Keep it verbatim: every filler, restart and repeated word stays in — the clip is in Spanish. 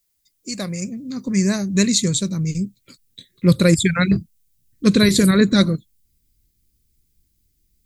Y también una comida deliciosa también, los tradicionales, los tradicionales tacos.